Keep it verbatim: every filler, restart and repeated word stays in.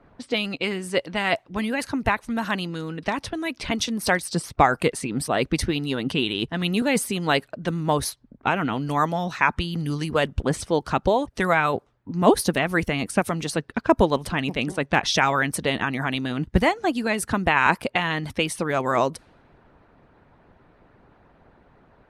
interesting is that when you guys come back from the honeymoon, that's when like tension starts to spark, it seems like, between you and Katie. I mean, you guys seem like the most, I don't know, normal, happy, newlywed, blissful couple throughout most of everything, except from just like a couple little tiny things like that shower incident on your honeymoon. But then like you guys come back and face the real world.